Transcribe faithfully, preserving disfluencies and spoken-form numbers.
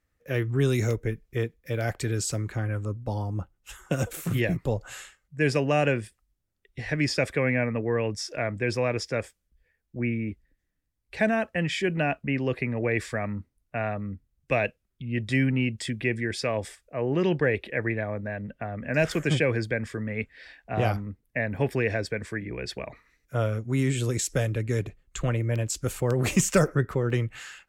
I really hope it, it, it acted as some kind of a balm for yeah. people. There's a lot of heavy stuff going on in the world. Um, there's a lot of stuff we cannot and should not be looking away from. Um, but you do need to give yourself a little break every now and then. Um, and that's what the show has been for me. Um, yeah. And hopefully it has been for you as well. Uh, we usually spend a good twenty minutes before we start recording